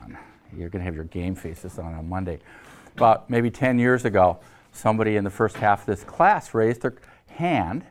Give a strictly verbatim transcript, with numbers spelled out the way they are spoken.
You're going to have your game faces on on Monday. About maybe ten years ago, somebody in the first half of this class raised their hand